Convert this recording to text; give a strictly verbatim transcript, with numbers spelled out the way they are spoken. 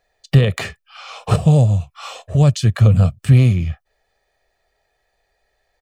Dick, oh, what's it gonna be?